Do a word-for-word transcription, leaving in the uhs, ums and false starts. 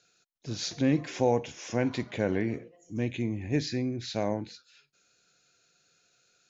The snake fought frantically, making hissing sounds.